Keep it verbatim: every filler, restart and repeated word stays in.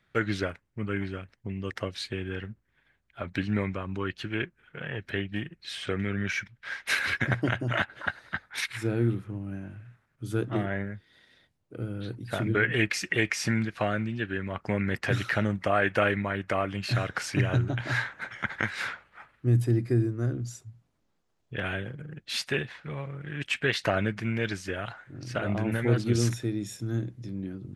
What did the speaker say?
Bu da güzel. Bu da güzel. Bunu da tavsiye ederim. Ya bilmiyorum, ben bu ekibi epey bir sömürmüşüm. Güzel grup ama ya. Özellikle Aynen. e, Sen böyle iki bin. eks, eksimdi falan deyince benim aklıma Metallica'nın Die Die My Darling şarkısı geldi. Metallica dinler misin? Yani işte o üç beş tane dinleriz ya. Ben Sen Unforgiven dinlemez misin? serisini dinliyordum.